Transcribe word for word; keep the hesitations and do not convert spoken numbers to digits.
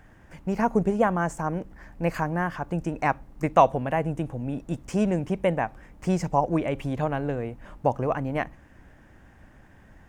นี่ถ้าคุณพิทยามาซ้ำในครั้งหน้าครับจริงๆแอบติดต่อผมมาได้จริงๆผมมีอีกที่หนึ่งที่เป็นแบบที่เฉพาะ วี ไอ พี เท่านั้นเลยบอกเลยว่าอันนี้เนี่ย